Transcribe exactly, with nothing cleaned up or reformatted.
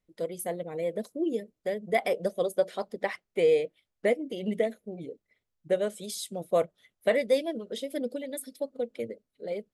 يضطر يسلم عليا، ده اخويا، ده ده ده خلاص، ده اتحط تحت بند ان ده اخويا، ده ما فيش مفر. فانا دايما ببقى شايفه ان كل الناس هتفكر كده، لقيت